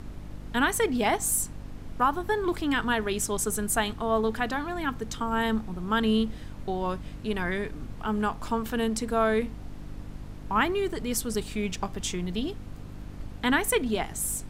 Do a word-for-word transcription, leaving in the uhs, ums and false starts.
And I said yes, rather than looking at my resources and saying, oh, look, I don't really have the time or the money, or, you know, I'm not confident to go. I knew that this was a huge opportunity, and I said yes.